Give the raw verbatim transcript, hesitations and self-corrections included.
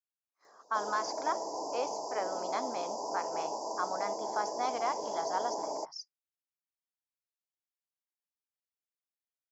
El mascle és predominantment vermell, amb un antifaç negre i les ales negres.